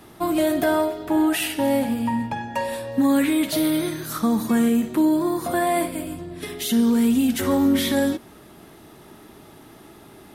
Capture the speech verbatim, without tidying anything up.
永远都不睡，末日之后会不会是唯一重生？